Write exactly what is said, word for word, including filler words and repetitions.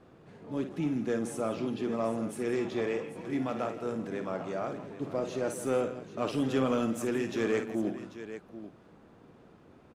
Noi tindem să ajungem la o înțelegere prima dată între maghiari, după aceea să ajungem la înțelegere cu